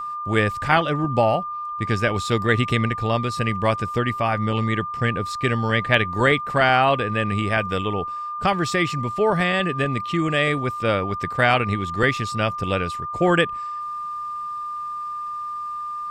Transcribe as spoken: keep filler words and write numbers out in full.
with Kyle Edward Ball, because that was so great. He came into Columbus, and he brought the thirty-five millimeter print of Skinamarink, had a great crowd, and then he had the little conversation beforehand, and then the Q and A with the, with the crowd, and he was gracious enough to let us record it.